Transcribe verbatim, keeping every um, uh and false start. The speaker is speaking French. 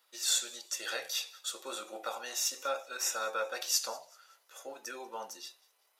Sunnite Terek s'oppose au groupe armé Sipah-e-Sahaba Pakistan, pro-Deobandi.